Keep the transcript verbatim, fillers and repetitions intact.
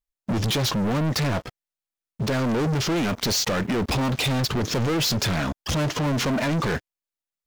with just one tap. Download the free app to start your podcast with the versatile platform from Anchor.